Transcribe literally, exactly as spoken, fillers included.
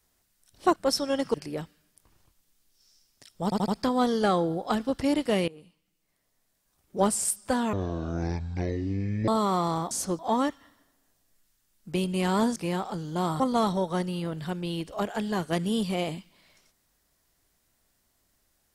वापस उन्होंने कर लिया। वतवल्लौ और वो फिर गए। और बेनियाज गया अल्लाह। अल्लाह गनीयुन हमीद, और अल्लाह गनी है।